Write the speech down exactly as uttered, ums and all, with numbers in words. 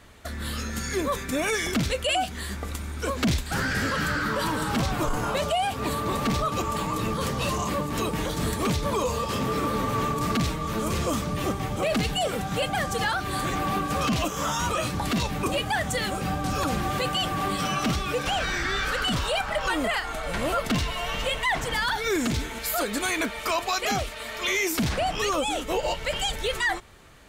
Vicky! Vicky! Hey, Vicky! என்னாச்சுடா? என்னாச்சு? விக்கி! விக்கி! விக்கி ஏன் இப்படி பண்ற? என்னாச்சுடா? சஞ்சனா என்ன காப்பாத்து ப்ளீஸ். விக்கி! விக்கி என்ன?